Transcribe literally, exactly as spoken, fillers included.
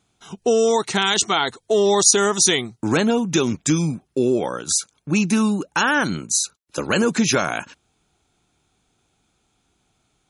or cashback, or servicing. Renault don't do ors. We do ands. The Renault Kadjar.